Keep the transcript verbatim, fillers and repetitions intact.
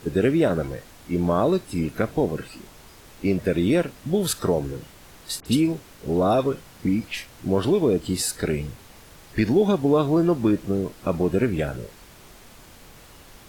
дерев'яними і мало кілька поверхів. Інтер'єр був скромним. Стіл, лави, піч, можливо, якісь скрині. Підлога була глинобитною або дерев'яною.